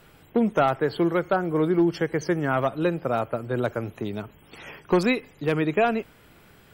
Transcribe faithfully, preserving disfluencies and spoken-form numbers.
puntate sul rettangolo di luce che segnava l'entrata della cantina. Così gli americani